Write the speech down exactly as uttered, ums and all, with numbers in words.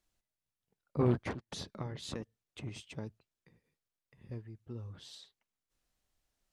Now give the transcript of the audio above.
Our troops are set to strike heavy blows.